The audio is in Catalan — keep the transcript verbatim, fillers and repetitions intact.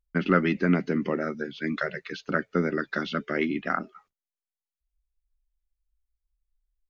Només l'habiten a temporades, encara que es tracta de la casa pairal.